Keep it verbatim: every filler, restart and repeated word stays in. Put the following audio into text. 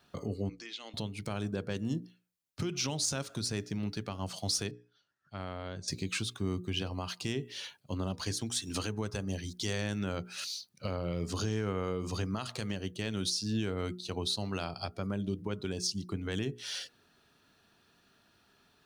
auront déjà entendu parler d'Apani. Peu de gens savent que ça a été monté par un Français. Euh, c'est quelque chose que, que j'ai remarqué. On a l'impression que c'est une vraie boîte américaine, euh, vraie, euh, vraie marque américaine aussi, euh, qui ressemble à, à pas mal d'autres boîtes de la Silicon Valley.